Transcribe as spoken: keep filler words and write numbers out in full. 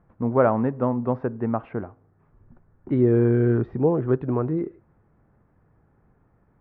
Donc voilà, on est dans, dans cette démarche-là. Et euh, Simon, je vais te demander,